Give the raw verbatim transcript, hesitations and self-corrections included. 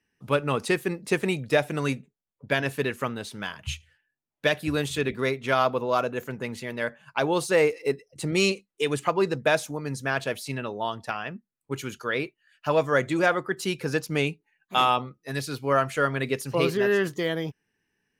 But no, Tiffany, Tiffany definitely benefited from this match. Becky Lynch did a great job with a lot of different things here and there. I will say, it to me, it was probably the best women's match I've seen in a long time, which was great. However, I do have a critique because it's me. Um, and this is where I'm sure I'm going to get some hate. Close your ears, Danny.